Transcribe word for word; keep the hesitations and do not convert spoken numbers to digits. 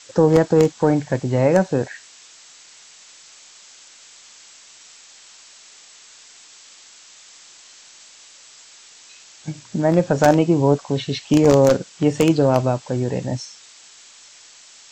तो गया तो एक पॉइंट कट जाएगा फिर। मैंने फंसाने की बहुत कोशिश की और ये सही जवाब है आपका, यूरेनस।